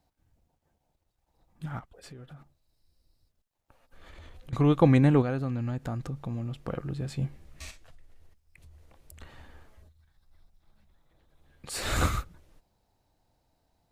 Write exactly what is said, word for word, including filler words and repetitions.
Ah, pues sí, ¿verdad? Yo creo que conviene en lugares donde no hay tanto, como en los pueblos y así.